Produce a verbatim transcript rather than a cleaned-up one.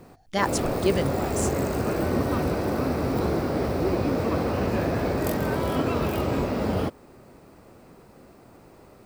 That's what Gibbon was.